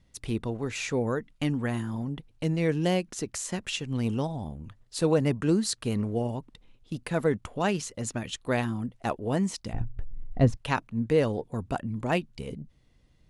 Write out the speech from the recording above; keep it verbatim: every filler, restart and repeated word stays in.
His people were short and round, and their legs exceptionally long, so when a Blueskin walked, he covered twice as much ground at one step as Captain Bill or Button-Bright did.